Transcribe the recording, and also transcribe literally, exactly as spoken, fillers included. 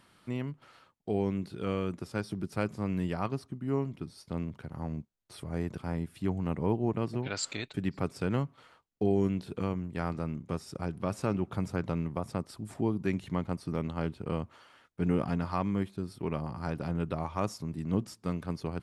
nehmen. Und äh, das heißt, du bezahlst dann eine Jahresgebühr, das ist dann, keine Ahnung, zweihundert, dreihundert, vierhundert Euro oder Okay, so das geht. für die Parzelle. Und ähm, ja, dann was halt Wasser, du kannst halt dann Wasserzufuhr, denke ich mal, kannst du dann halt, äh, wenn du eine haben möchtest oder halt eine da hast und die nutzt, dann kannst du halt